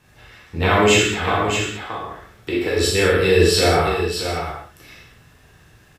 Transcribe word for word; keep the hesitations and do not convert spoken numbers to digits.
Now is your time, because there is, uh, is uh,